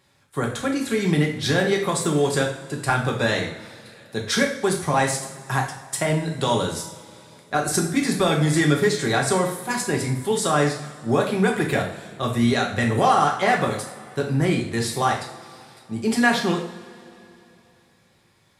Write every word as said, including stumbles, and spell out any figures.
for a twenty-three minute journey across the water to Tampa Bay. The trip was priced at ten dollars. At the Saint Petersburg Museum of History, I saw a fascinating full-size working replica of the uh, Benoit airboat that made this flight. The International